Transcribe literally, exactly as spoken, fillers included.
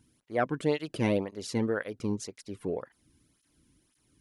The opportunity came in December eighteen sixty-four.